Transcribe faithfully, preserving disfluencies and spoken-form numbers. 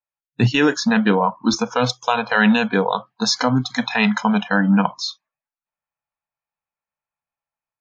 The Helix Nebula was the first planetary nebula discovered to contain cometary knots.